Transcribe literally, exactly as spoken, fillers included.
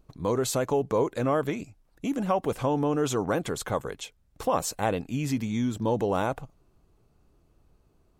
motorcycle, boat, and R V. Even help with homeowners or renters coverage. Plus, add an easy-to-use mobile app.